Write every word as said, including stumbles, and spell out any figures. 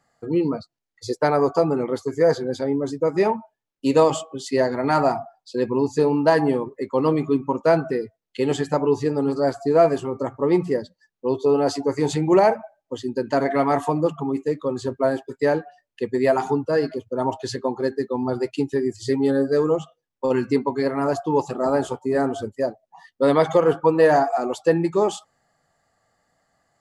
mismas que se están adoptando en el resto de ciudades en esa misma situación. Y dos, si a Granada se le produce un daño económico importante que no se está produciendo en otras ciudades o en otras provincias, producto de una situación singular, pues intentar reclamar fondos, como hice con ese plan especial que pedía la Junta y que esperamos que se concrete con más de quince a dieciséis millones de euros por el tiempo que Granada estuvo cerrada en su actividad no esencial. Lo demás corresponde a, a los técnicos